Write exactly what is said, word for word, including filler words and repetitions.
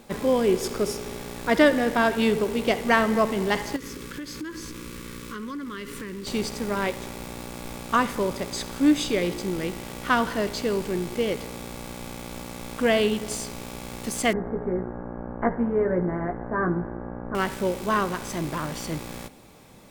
boys, because I don't know about you, but we get round robin letters at Christmas, and one of my friends used to write, I thought excruciatingly, how her children did. Grades, percentages, every year in their exams, and I thought, wow, that's embarrassing.